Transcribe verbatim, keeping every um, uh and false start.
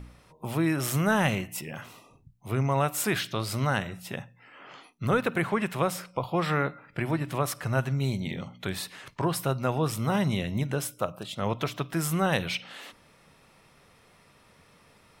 вы знаете, вы молодцы, что знаете, но это приходит вас, похоже, приводит вас к надмению. То есть просто одного знания недостаточно. Вот то, что ты знаешь,